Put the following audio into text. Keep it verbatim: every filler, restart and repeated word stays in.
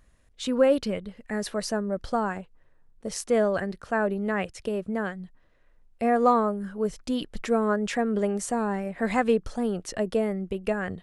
She waited, as for some reply. The still and cloudy night gave none. Ere long, with deep-drawn trembling sigh, her heavy plaint again begun.